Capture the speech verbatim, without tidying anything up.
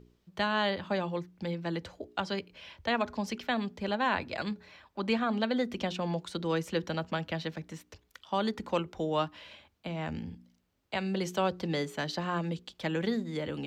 där har jag hållit mig väldigt hårt. Alltså, där har jag varit konsekvent hela vägen. Och det handlar väl lite kanske om också då i slutändan att man kanske faktiskt har lite koll på... Eh, Emily sa till mig så här, så här mycket kalorier